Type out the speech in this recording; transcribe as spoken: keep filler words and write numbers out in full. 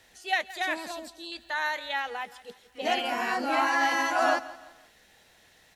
Все чашечки, тарелочки, перевернут.